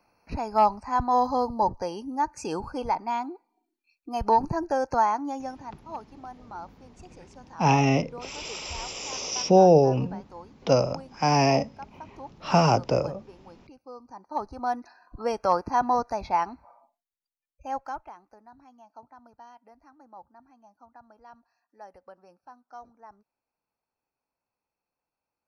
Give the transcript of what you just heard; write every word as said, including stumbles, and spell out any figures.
Sài Gòn tham ô hơn một tỷ ngất xỉu khi lãnh án. Ngày bốn tháng tư, Tòa án Nhân dân Thành phố Hồ Chí Minh mở phiên xét xử sơ thẩm đối với bị cáo Phan Văn Lợi, ba mươi bảy tuổi, nguyên cấp phát thuốc bệnh viện Nguyễn Tri Phương, Thành phố Hồ Chí Minh về tội tham ô tài sản. Theo cáo trạng, từ năm hai nghìn không trăm mười ba đến tháng mười một năm hai nghìn không trăm mười lăm, Lợi được bệnh viện phân công làm